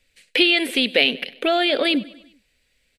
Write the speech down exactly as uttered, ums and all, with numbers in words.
P N C Bank, brilliantly